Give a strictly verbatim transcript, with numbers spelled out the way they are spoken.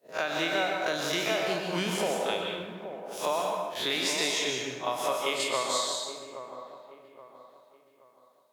Der ligger, der ligger en udfordring for PlayStation og for Xbox